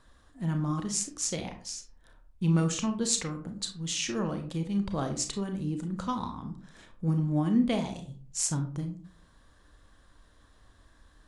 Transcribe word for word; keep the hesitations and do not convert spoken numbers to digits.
and a modest success, emotional disturbance was surely giving place to an even calm when one day something